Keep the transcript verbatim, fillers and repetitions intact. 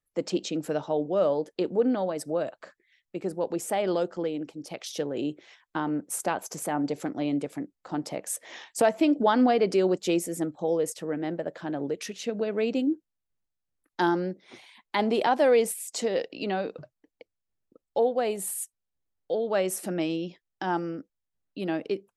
the teaching for the whole world, it wouldn't always work, because what we say locally and contextually um, starts to sound differently in different contexts. So I think one way to deal with Jesus and Paul is to remember the kind of literature we're reading. Um, and the other is to, you know, always, always for me, um, you know, it,